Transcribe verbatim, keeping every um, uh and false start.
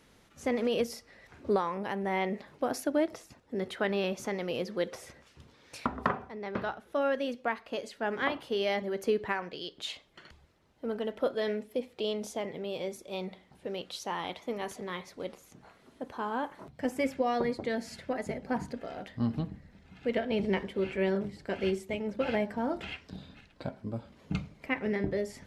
centimeters long, and then what's the width? And the twenty centimeters width. And then we got four of these brackets from IKEA. They were two pound each. And we're going to put them fifteen centimeters in from each side. I think that's a nice width apart. Because this wall is just, what is it, plasterboard? Mm-hmm. We don't need an actual drill. We've just got these things. What are they called? Can't remember. Can't remember.